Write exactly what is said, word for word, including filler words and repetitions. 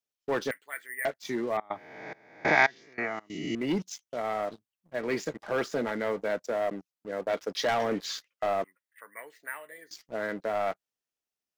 fortunate pleasure yet to uh, actually um, meet, uh, at least in person. I know that um, you know that's a challenge um, for most nowadays, and uh,